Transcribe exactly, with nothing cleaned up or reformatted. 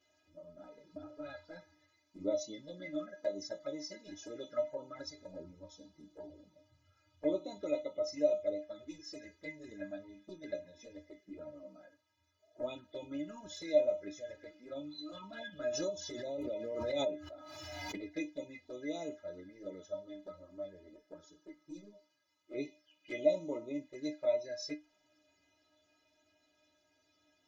normales, más bajas, y va siendo menor hasta desaparecer y el suelo transformarse como vimos en tipo uno. Por lo tanto, la capacidad para expandirse depende de la magnitud de la tensión efectiva normal. Cuanto menor sea la presión efectiva normal, mayor será el valor de alfa. El efecto neto de alfa, debido a los aumentos normales del esfuerzo efectivo, es que la envolvente de falla se